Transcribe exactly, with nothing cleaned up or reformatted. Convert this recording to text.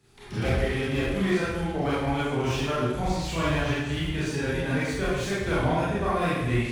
Elle a réuni tous les atouts pour mettre en œuvre le schéma de transition énergétique. C'est l'avis d'un expert du secteur mandaté par l'A F D.